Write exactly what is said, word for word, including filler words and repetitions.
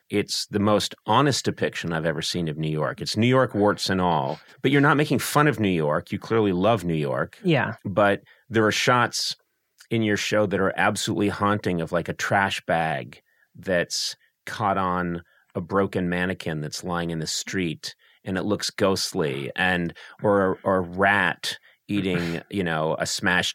It's the most honest depiction I've ever seen of New York. It's New York warts and all, but you're not making fun of New York. You clearly love New York. Yeah. But there are shots in your show that are absolutely haunting of like a trash bag that's caught on a broken mannequin that's lying in the street and it looks ghostly, and or, or a rat eating, you know, a smashed